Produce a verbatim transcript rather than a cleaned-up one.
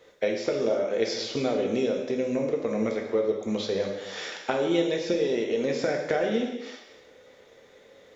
Ahí está la, esa es una avenida, tiene un nombre, pero no me recuerdo cómo se llama. Ahí en ese, en esa calle